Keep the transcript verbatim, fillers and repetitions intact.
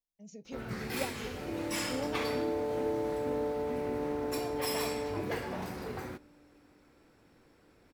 หนังสือพิมพ์วันนี้อยากรู้ไหม